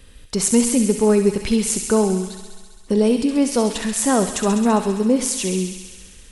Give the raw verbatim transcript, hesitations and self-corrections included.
Dismissing the boy with a piece of gold, the lady resolved herself to unravel the mystery.